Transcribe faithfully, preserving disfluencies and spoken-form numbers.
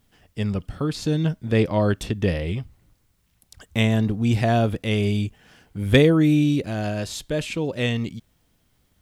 in the person they are today. And we have a very uh, special and